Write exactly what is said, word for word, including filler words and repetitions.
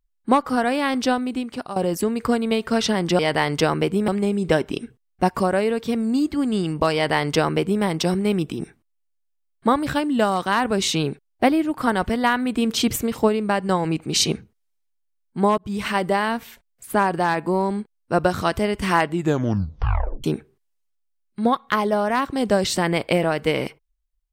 ما کارایی انجام میدیم که آرزو میکنیم ای کاش انجام باید انجام بدیم هم نمیدادیم و کارایی رو که میدونیم باید انجام بدیم انجام نمیدیم. ما میخوایم لاغر باشیم ولی رو کاناپه لم میدیم، چیپس میخوریم، بعد ناامید میشیم. ما بی هدف، سردرگم و به خاطر تردیدمون دیم. ما علیرغم داشتن اراده